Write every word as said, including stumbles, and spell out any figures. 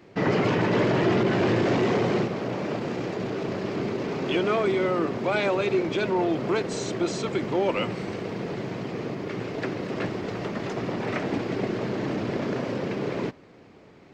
You know, you're violating General Britt's specific order.